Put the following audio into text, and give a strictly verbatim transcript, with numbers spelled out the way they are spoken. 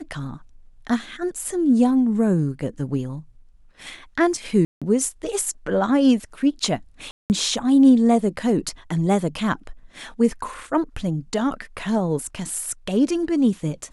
the car, a handsome young rogue at the wheel. And who was this blithe creature, in shiny leather coat and leather cap, with crumpling dark curls cascading beneath it?